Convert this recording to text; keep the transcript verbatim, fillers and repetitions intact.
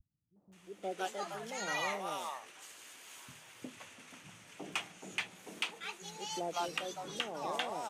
Kita kita gimana? Kita kita gimana?